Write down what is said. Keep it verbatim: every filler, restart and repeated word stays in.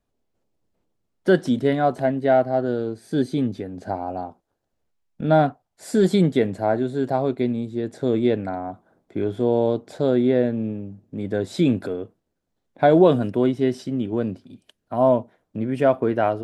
这几天要参加他的视性检查啦。那视性检查就是他会给你一些测验呐，比如说测验你的性格，他会问很多一些心理问题，然后你必须要回答说